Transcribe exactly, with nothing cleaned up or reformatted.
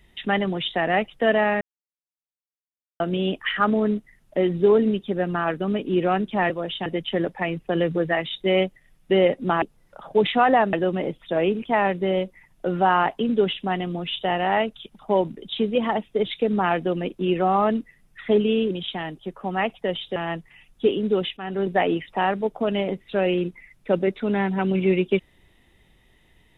دشمن مشترک دارن، می همون ظلمی که به مردم ایران کرده باشند چهل و پنج سال گذشته به خوشحالم مردم اسرائیل کرده و این دشمن مشترک خب چیزی هستش که مردم ایران خیلی میشن که کمک داشتن که این دشمن رو ضعیفتر بکنه اسرائیل تا بتونن همون جوری که